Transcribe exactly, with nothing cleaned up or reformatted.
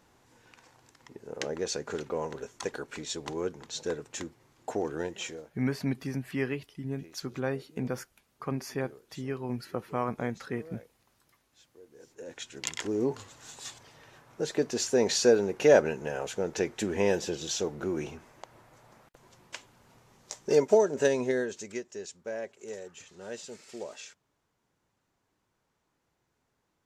You know, I guess I could have gone with a thicker piece of wood instead of two quarter inch. Uh, Wir müssen mit diesen vier Richtlinien zugleich in das Konzertierungsverfahren eintreten. Spread that extra glue. Let's get this thing set in the cabinet now. It's going to take two hands since it's so gooey. The important thing here is to get this back edge nice and flush.